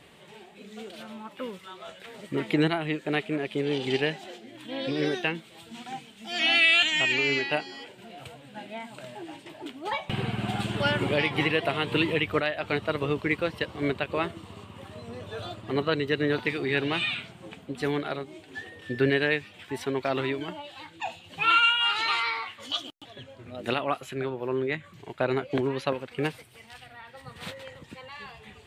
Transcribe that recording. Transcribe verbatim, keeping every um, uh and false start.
Nukin nak hidup kena kini akhirnya gila. Nui metang, nui metang. Gari gila tahan tulis adi korai aku netar bahu kuri ko cek meta ko. Anak tu nijar nijar tiga uyar mah. Jaman ar dunia re tisono kalau hidup mah. Dalam orang sen ko bolon ge. Karena kumulu besar bakat kina.